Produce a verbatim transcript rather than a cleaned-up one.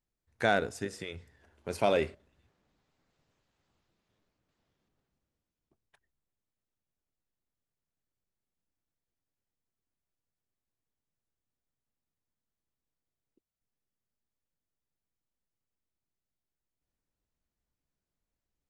Cara, sei sim. Mas fala aí.